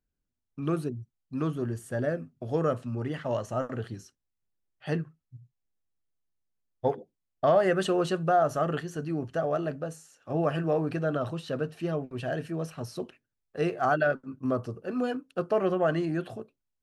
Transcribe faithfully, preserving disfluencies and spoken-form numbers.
نزل نزل السلام، غرف مريحة وأسعار رخيصة. حلو. هو اه يا باشا، هو شاف بقى اسعار رخيصه دي وبتاع وقال لك بس هو حلو قوي كده، انا اخش ابات فيها ومش عارف ايه واصحى الصبح ايه على ما تط... المهم اضطر طبعا ايه يدخل.